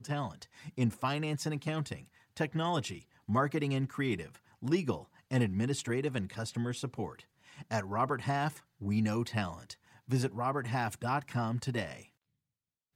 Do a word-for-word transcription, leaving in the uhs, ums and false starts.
talent in finance and accounting, technology, marketing and creative, legal, and administrative and customer support. At Robert Half, we know talent. Visit robert half dot com today.